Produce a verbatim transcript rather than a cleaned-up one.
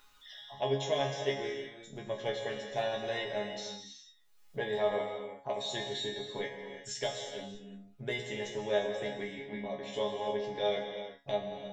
I would try and stick with, with my close friends and family, and maybe have a have a super super quick discussion meeting as to where we think we, we might be strong and where we can go. Um,